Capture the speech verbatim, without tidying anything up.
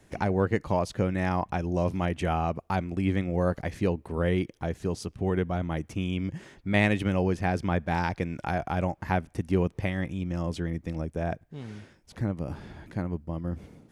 I work at Costco now. I love my job. I'm leaving work. I feel great. I feel supported by my team. Management always has my back, and I, I don't have to deal with parent emails or anything like that. Hmm. It's kind of a kind of a bummer.